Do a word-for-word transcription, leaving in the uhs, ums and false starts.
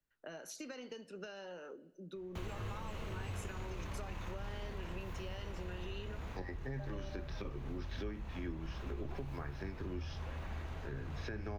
Uh, se estiverem dentro da, do, do normal, não é? Que serão ali os dezoito anos, vinte anos, imagino. Entre os, uh, os dezoito e os, um pouco mais, entre os uh, dezanove